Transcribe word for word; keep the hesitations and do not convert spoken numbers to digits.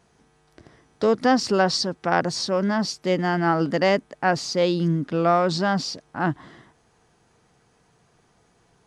Totes les persones tenen el dret a ser incloses a,